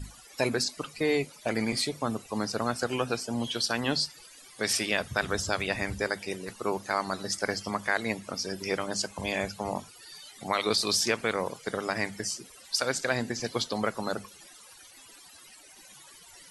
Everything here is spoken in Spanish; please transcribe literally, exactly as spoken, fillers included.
Tal vez porque al inicio, cuando comenzaron a hacerlos hace muchos años, pues sí, ya tal vez había gente a la que le provocaba malestar estomacal y entonces dijeron esa comida es como, como algo sucia, pero, pero la gente, sí- sabes que la gente se acostumbra a comer